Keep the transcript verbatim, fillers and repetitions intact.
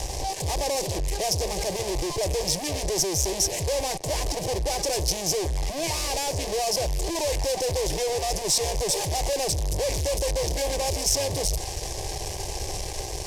Amarok, esta é uma cabine dupla dois mil e dezesseis, é uma quatro por quatro a diesel, maravilhosa, por oitenta e dois mil e novecentos, apenas oitenta e dois mil e novecentos.